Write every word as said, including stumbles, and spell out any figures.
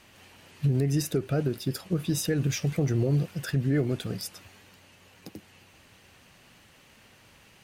Il n'existe pas de titre officiel de champion du monde attribué aux motoristes.